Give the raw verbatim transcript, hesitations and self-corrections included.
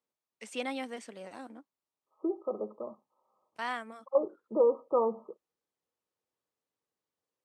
Cien años de soledad, ¿o no? Sí, correcto. Vamos. De estos